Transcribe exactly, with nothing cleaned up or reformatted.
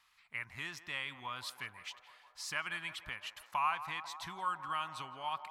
And his day was finished. Seven innings pitched, five hits, two earned runs, a walk,